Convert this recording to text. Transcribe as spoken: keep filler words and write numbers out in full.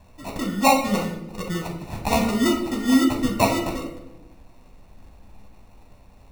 Exactly. And